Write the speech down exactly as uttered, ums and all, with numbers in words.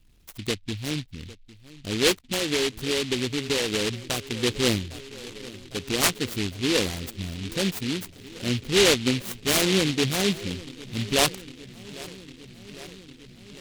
to get behind me. I worked my way toward the little doorway back of the throne, but the officers realized my intentions, and three of them sprang in behind me and blocked